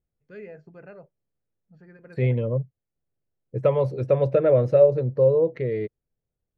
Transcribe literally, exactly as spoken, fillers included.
historia, es súper raro. No sé qué te parece a Sí, ti. ¿no? Estamos, estamos tan avanzados en todo que